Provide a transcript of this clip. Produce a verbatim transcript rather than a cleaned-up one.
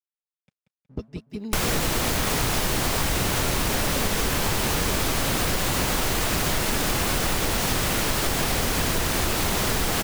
But they didn't.